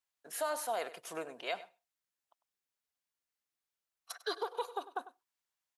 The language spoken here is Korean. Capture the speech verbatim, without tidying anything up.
스와스와 이렇게 부르는 게요?